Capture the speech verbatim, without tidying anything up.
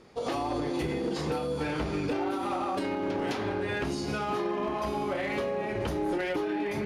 All the kids up and down when it's snowing, thrilling.